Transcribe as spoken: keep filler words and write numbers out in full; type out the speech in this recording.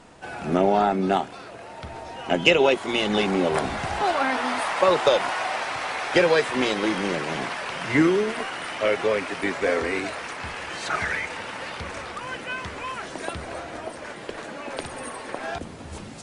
No, I'm not. Now get away from me and leave me alone. Oh, Ernest. Both of you. Get away from me and leave me alone. You are going to be very sorry.